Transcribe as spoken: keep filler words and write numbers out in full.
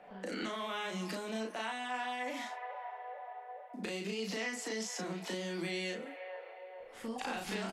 And no, I ain't gonna lie, baby, this is something real. I feel